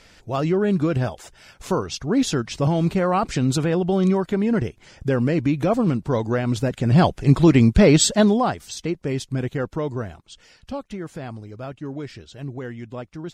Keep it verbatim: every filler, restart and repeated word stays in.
while you're in good health. First, research the home care options available in your community. There may be government programs that can help, including PACE and LIFE, state-based Medicare programs. Talk to your family about your wishes and where you'd like to receive